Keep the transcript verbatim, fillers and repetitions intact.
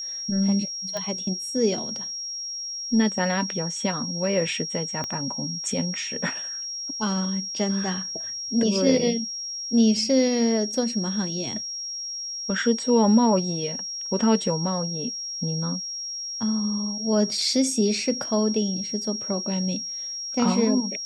反嗯，正就还挺自由的那咱俩比较像，我也是在家办公兼职。啊，真的。你对，是你是做什么行业？我是做贸易，葡萄酒贸易。你呢？哦，我实习是 coding，是做 programming，但是哦，